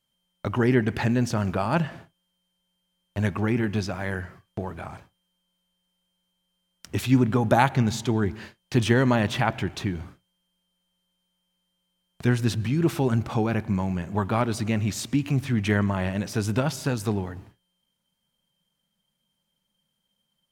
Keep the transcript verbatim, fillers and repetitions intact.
a greater dependence on God, and a greater desire for God. If you would go back in the story to Jeremiah chapter two, there's this beautiful and poetic moment where God is, again, he's speaking through Jeremiah, and it says, "Thus says the Lord,